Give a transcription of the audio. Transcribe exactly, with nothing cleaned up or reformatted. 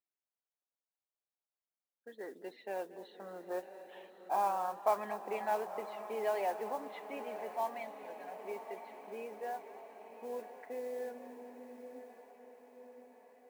Pois é, deixa deixa-me ver. Ah, pá, mas não queria nada ser despedida. Aliás, eu vou-me despedir eventualmente, mas eu não queria ser despedida porque, hum,